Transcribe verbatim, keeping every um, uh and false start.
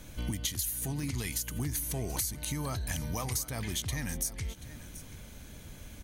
which is fully leased with four secure and well-established tenants,